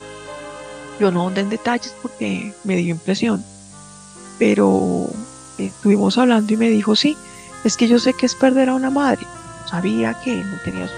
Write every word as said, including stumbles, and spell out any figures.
Yo no ahondé en detalles porque me dio impresión, pero estuvimos hablando y me dijo, sí, es que yo sé que es perder a una madre. Sabía que no tenía